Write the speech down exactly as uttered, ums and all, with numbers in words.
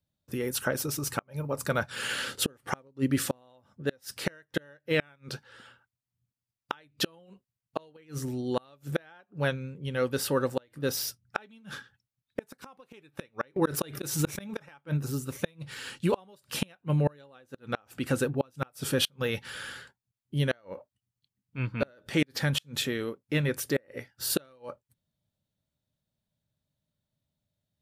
the AIDS crisis is coming and what's going to sort of probably befall this character. And I don't always love that when, you know, this sort of like this, I mean, it's a complicated thing, right? Where it's like, this is the thing that happened. This is the thing. You almost can't memorialize it enough because it was not sufficiently, you know, mm-hmm. uh, paid attention to in its day. So